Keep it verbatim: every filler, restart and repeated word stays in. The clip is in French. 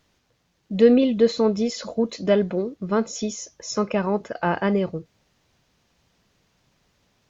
deux mille deux cent dix route d'Albon, vingt-six, cent quarante à Anneyron